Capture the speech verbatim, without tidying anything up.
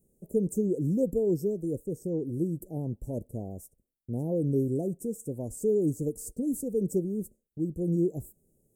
Welcome to Le Borgia, the official Ligue one podcast. Now in the latest of our series of exclusive interviews, we bring you a